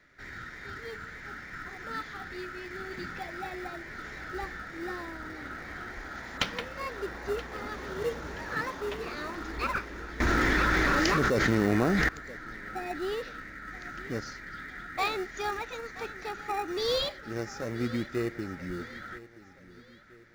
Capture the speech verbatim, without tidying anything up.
ماما حبيبي نورك لا لا لا لا أنا بدي أعمل أعطيني أعطيني Look at me, Uma. Daddy? Yes. And you're making a picture for me? Yes, I'm videotaping you.